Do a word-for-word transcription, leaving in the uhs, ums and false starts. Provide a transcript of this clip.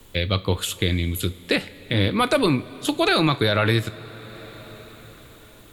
えー、バックオフィス系に移って、えー、まあ多分そこではうまくやられてた